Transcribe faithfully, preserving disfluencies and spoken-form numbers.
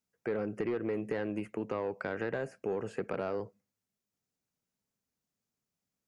pero anteriormente han disputado carreras por separado.